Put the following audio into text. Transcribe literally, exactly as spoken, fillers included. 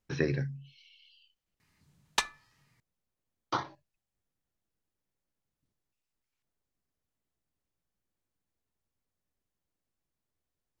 Feira.